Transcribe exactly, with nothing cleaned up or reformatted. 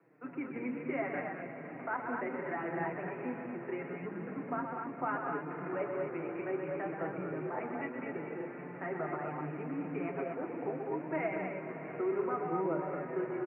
O que se me espera? Faça um test drive na H de treinos do mundo quatro por quatro, o S P que vai deixar sua vida mais divertida. Saiba mais em time de terra ponto com ponto br. Sou uma boa.